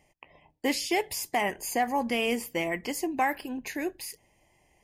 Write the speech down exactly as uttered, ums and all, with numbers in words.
The ship spent several days there disembarking troops